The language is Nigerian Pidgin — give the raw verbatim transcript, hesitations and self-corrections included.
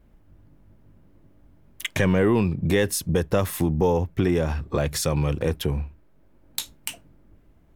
Cameroon gets better football player like Samuel Eto'o.